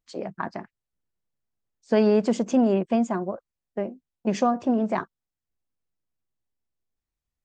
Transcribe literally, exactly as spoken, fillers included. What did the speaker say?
职业发展。所以就是听你分享过，对，你说，听你讲。